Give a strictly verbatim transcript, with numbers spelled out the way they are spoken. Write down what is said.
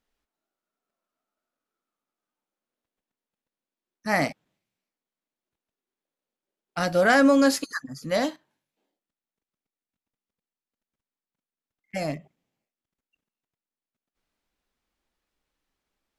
はい。あ、ドラえもんが好きなんですね。ええ。